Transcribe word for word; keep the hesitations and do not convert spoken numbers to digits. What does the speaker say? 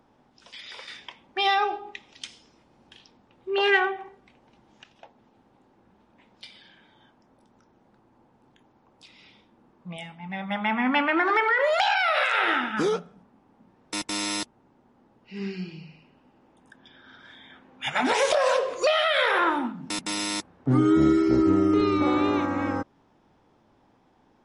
Meow. Meow. Meow, meow, meow, meow, meow, meow, meow, meow, meow. Meow.